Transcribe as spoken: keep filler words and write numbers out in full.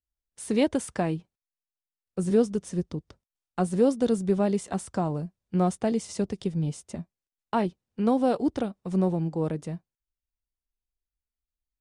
Света Скай. Звезды цветут. А звезды разбивались о скалы, но остались все-таки вместе. Ай, новое утро в новом городе.